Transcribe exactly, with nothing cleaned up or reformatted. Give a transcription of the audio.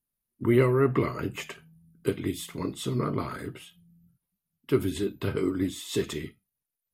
We are obliged, at least once in our lives, to visit the holy city.